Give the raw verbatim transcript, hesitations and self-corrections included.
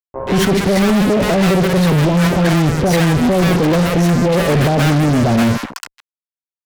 Successivamente Anderson e Bianca iniziarono un feudo con Lost Riddler e Bobby Heenan.